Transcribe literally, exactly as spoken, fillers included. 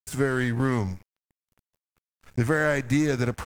very room. The very idea that a